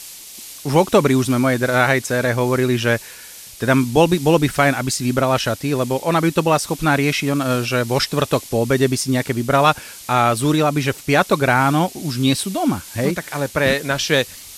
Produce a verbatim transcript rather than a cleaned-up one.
Už v októbri už sme mojej drahej dcére hovorili, že teda bol by, bolo by fajn, aby si vybrala šaty, lebo ona by to bola schopná riešiť, on, že vo štvrtok po obede by si nejaké vybrala a zúrila by, že v piatok ráno už nie sú doma. Hej? No tak ale pre naše